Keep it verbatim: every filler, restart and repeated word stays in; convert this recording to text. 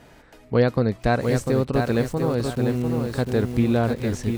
Voy a conectar voy a este conectar otro teléfono, este otro es teléfono, un es Caterpillar un Caterpillar S